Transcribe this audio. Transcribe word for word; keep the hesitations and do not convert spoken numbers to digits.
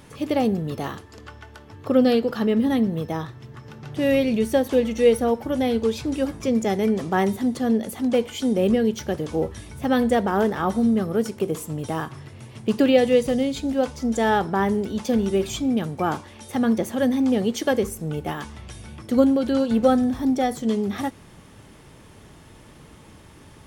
헤드라인입니다. 코로나십구 감염 현황입니다. 토요일 뉴사우스웨일즈주에서 코로나십구 신규 확진자는 만 삼천삼백오십사 명이 추가되고 사망자 사십구 명으로 집계됐습니다. 빅토리아주에서는 신규 확진자 만 이천이백오십 명과 사망자 삼십일 명이 추가됐습니다. 두 곳 모두 입원 환자 수는 하락